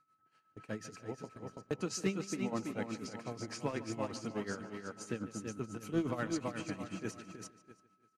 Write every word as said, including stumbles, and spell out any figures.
The case is it does seem to be more infectious, causing slightly more severe symptoms. The flu virus keeps changing.